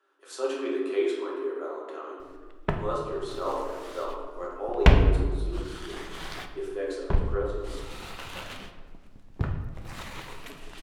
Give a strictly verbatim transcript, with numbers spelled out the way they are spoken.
If such be the case, my dear Valentine, you must yourself have felt where all the angels seem to be the effects of his presence.